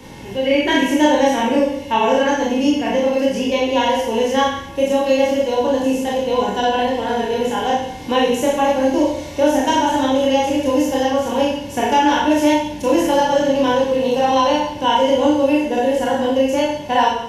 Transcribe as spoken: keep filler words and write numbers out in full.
તો એ રીતના ડીસીના તમે સાંભળ્યું આ વડોદરાના તબીબી પ્રાધ્યાપકો જીએમઈઆરએસ કોલેજના કે જેઓ કહી રહ્યા છે તેઓ પણ નથી ઈચ્છતા કે તેઓ હડતાલ પાડે કોરોના દરમિયાનની સારવારમાં વિક્ષેપ પડે, પરંતુ તેઓ સરકાર પાસે માંગી રહ્યા છે કે ચોવીસ કલાકનો સમય સરકારને આપ્યો છે, ચોવીસ કલાક પછી તેની માંગણી પૂરી નહીં કરવામાં આવે તો આજે જે નોન કોવિડ દર્દીની સારવાર બંધ કરી છે ત્યારે